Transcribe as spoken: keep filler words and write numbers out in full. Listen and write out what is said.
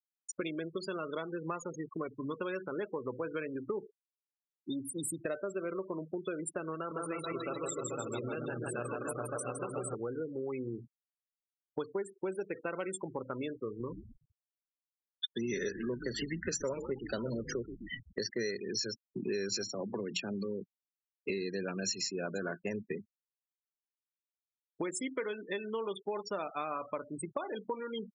experimentos en las grandes masas y es como, pues no te vayas tan lejos, lo puedes ver en YouTube. Y, y si tratas de verlo con un punto de vista no nada más de disfrutarlo, sino también de analizar lo que está pasando, pues se vuelve muy... Pues puedes, puedes detectar varios comportamientos, ¿no? Sí, eh, lo que sí vi que estaban criticando mucho es que se, eh, se estaba aprovechando eh, de la necesidad de la gente. Pues sí, pero él, él no los forza a participar, él pone un,